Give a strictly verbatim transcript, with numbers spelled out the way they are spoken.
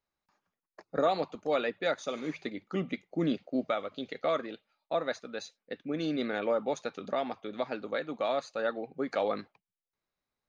Raamatupoel ei peaks olema ühtegi kõlblik kuni kuupäeva kinkekaardil, arvestades, et mõni inimene loeb ostetud raamatuid vahelduva eduga aasta jagu või kauem.